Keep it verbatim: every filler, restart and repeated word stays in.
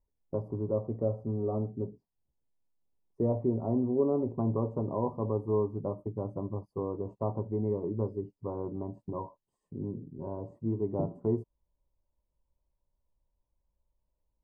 Weißt du, Südafrika ist ein Land mit sehr vielen Einwohnern. Ich meine Deutschland auch, aber so Südafrika ist einfach so, der Staat hat weniger Übersicht, weil Menschen auch äh, schwieriger trace